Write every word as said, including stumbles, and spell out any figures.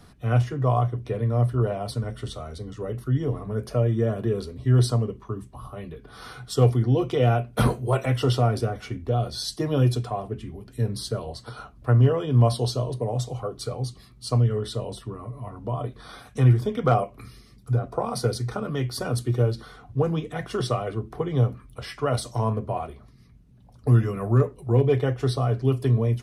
Ask your doc if getting off your ass and exercising is right for you. And I'm going to tell you, yeah, it is. And here is some of the proof behind it. So if we look at what exercise actually does, stimulates autophagy within cells, primarily in muscle cells, but also heart cells, some of the other cells throughout our body. And if you think about that process, it kind of makes sense, because when we exercise, we're putting a, a stress on the body. We're doing aerobic exercise, lifting weights,